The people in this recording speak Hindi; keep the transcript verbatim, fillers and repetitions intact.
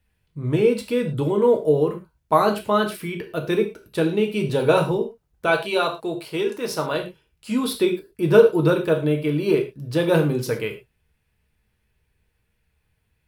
मेज के दोनों ओर पाँच पाँच फीट अतिरिक्त चलने की जगह हो ताकि आपको खेलते समय क्यू स्टिक इधर उधर करने के लिए जगह मिल सके।